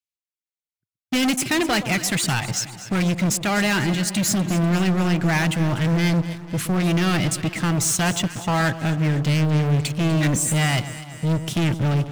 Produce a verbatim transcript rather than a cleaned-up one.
And it's kind of like exercise, where you can start out and just do something really, really gradual, and then before you know it, it's become such a part of your daily routine yes. that you can't really